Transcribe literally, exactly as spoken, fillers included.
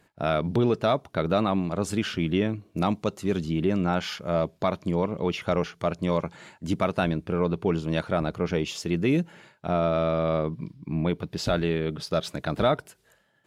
Был этап, когда нам разрешили, нам подтвердили, наш партнер, очень хороший партнер, Департамент природопользования и охраны окружающей среды, мы подписали государственный контракт,